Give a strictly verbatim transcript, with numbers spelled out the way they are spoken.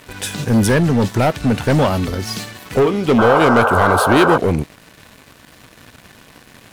in Sendung und Platt mit Remo Andres. Und morgen mit Johannes Weber und